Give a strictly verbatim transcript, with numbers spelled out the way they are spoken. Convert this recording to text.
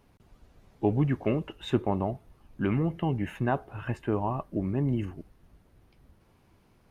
Au bout du compte, cependant, le montant du FNAP restera au même niveau.